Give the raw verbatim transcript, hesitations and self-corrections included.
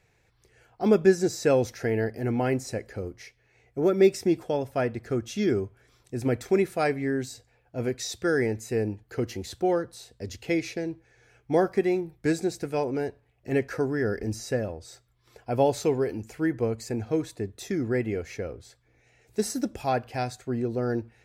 I'm a business sales trainer and a mindset coach, and what makes me qualified to coach you is my twenty-five years of experience in coaching sports, education, marketing, business development, and a career in sales. I've also written three books and hosted two radio shows. This is the podcast where you learn